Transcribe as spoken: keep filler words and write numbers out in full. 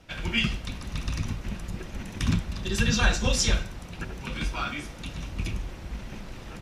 Убить! Перезаряжаюсь, го всех! Вот респа, риск.